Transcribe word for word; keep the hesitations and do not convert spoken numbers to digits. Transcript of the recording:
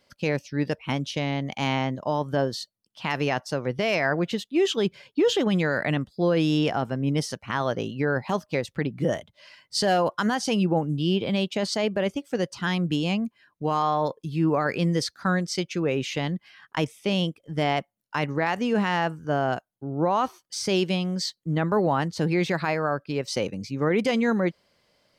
care through the pension and all those caveats over there, which is usually, usually when you're an employee of a municipality, your healthcare is pretty good. So I'm not saying you won't need an H S A, but I think for the time being, while you are in this current situation, I think that I'd rather you have the Roth savings, number one. So here's your hierarchy of savings. You've already done your emergency